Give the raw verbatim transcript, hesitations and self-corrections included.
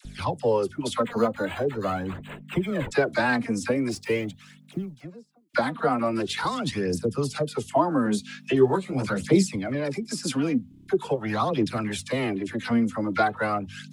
helpful as people start to wrap their heads around taking a step back and setting the stage. Can you give us some background on the challenges that those types of farmers that you're working with are facing? I mean, I think this is really difficult reality to understand if you're coming from a background